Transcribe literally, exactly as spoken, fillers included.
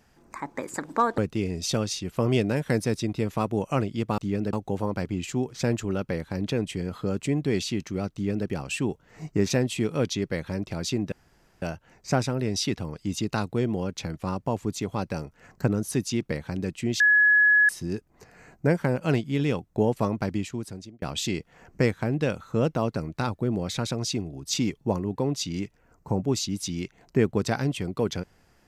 台北采访报道。外电消息方面，南韩在今天发布二零一八敌人的国防白皮书，删除了北韩政权和军队系主要敌人的表述，也删去遏制北韩挑衅的的杀伤链系统以及大规模惩罚报复计划等可能刺激北韩的军事词。南韩二零一六国防白皮书曾经表示，北韩的核导等大规模杀伤性武器、网络攻击、恐怖袭击对国家安全构成